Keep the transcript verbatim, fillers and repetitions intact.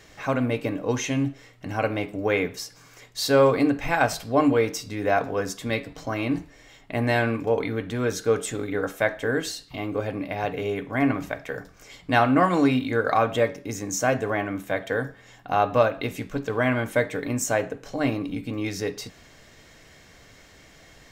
how to make an ocean and how to make waves. So in the past, one way to do that was to make a plane, and then what you would do is go to your effectors and go ahead and add a random effector. Now normally your object is inside the random effector, uh, but if you put the random effector inside the plane, you can use it to